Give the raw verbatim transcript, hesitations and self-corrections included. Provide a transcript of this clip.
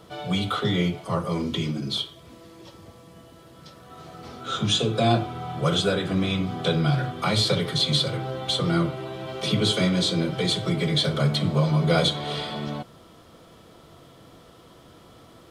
We create our own demons. Who said that? What does that even mean? Doesn't matter. I said it because he said it. So now he was famous and it basically getting said by two well-known guys.